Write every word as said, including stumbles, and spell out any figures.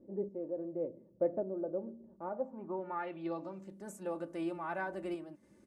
ചന്ദ്രശേഖറിന്റെ പെട്ടെന്നുള്ളതും ആകസ്മികവുമായ വിയോഗം ഫിറ്റ്നസ് ലോകത്തെയും ആരാധകരെയും